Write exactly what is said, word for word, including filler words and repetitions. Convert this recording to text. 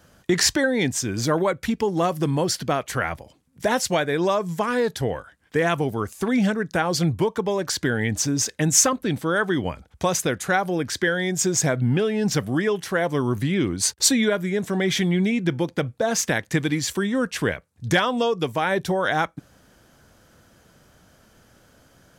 Experiences are what people love the most about travel. That's why they love Viator. They have over three hundred thousand bookable experiences and something for everyone. Plus, their travel experiences have millions of real traveler reviews, so you have the information you need to book the best activities for your trip. Download the Viator app.